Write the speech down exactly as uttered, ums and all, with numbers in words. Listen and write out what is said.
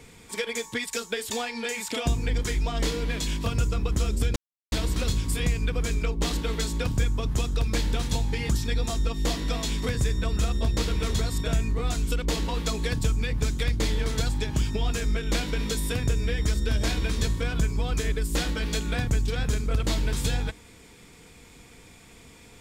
Gotta get peace cause they swing knees. Come nigga beat my hood and for nothing but thugs and else. Look, saying never been no buster and stuff that buck buck em and dump on bitch nigga motherfucker. President don't love em, put them to rest and run to the promo. Don't catch up nigga, can't be arrested. One in eleven, but send the niggas to heaven. You felon, one eighty-seven, eleven, dwelling, better from the seven.